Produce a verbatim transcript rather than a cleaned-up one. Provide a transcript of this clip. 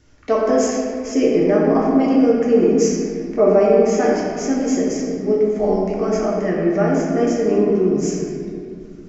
Doctors said the number of medical clinics providing such services would fall because of the revised licensing rules.